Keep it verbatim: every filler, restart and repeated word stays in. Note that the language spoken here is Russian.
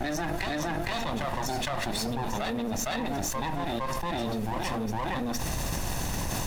Результат, прозвучавший в саммите, саммите следует повторить более, более